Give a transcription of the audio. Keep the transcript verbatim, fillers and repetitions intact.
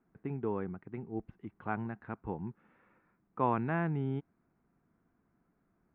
Marketing โดย Marketing Oops อีกครั้งนะครับผมก่อนหน้านี้